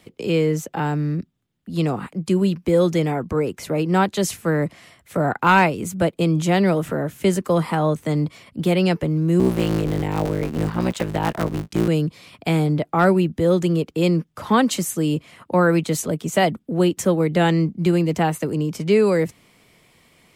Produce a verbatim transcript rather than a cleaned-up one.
is, um, you know, do we build in our breaks, right? Not just for for our eyes, but in general for our physical health and getting up and moving in an hour. You know, how much of that are we doing? And are we building it in consciously, or are we just, like you said, wait till we're done doing the task that we need to do? Or if